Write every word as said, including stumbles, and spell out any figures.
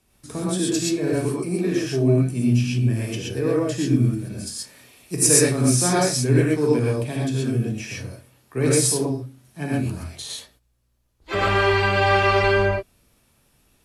concertina for English horn in G major. There are two movements. It's a concise lyrical bel canto miniature, graceful and light.